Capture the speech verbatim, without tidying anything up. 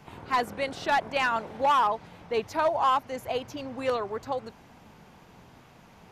has been shut down while they tow off this eighteen wheeler. We're told that